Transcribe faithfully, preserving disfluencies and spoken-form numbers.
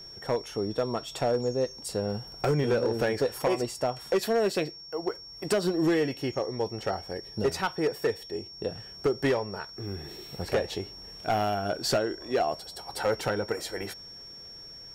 cultural. You've done much towing with it? Uh, Only little things. A bit farmy it's, stuff. It's one of those things. It doesn't really keep up with modern traffic. No. It's happy at fifty. Yeah. But beyond that, mm, okay. sketchy. Uh, so yeah, I'll just I'll tow a trailer, but it's really.